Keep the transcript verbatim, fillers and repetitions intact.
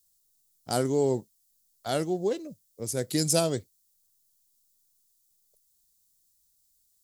algo, algo bueno. O sea, quién sabe.